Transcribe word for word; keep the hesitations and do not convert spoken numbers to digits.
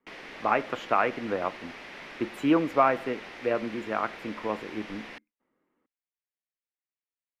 weiter steigen werden. Beziehungsweise werden diese Aktienkurse eben